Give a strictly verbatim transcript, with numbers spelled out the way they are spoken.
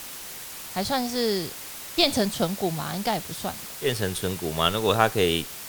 还算是变成存股吗？应该也不算。变成存股吗？如果它可以